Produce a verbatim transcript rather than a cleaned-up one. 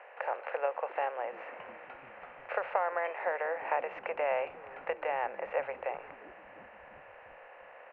Come for local families. For farmer and herder, Hattis G'day, the dam is everything.